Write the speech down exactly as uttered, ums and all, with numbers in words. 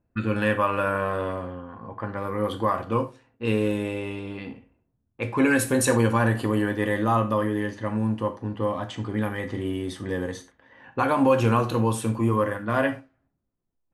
Andato al Nepal, eh, ho cambiato proprio sguardo e, e quella è un'esperienza che voglio fare perché voglio vedere l'alba, voglio vedere il tramonto appunto a cinquemila metri sull'Everest. La Cambogia è un altro posto in cui io vorrei andare.